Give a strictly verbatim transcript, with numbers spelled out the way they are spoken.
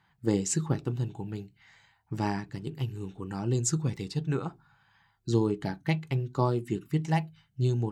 về sức khỏe tâm thần của mình và cả những ảnh hưởng của nó lên sức khỏe thể chất nữa. Rồi cả cách anh coi việc viết lách như một